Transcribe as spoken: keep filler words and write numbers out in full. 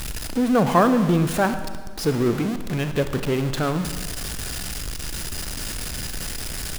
"There's no harm in being fat," said Ruby in a deprecating tone.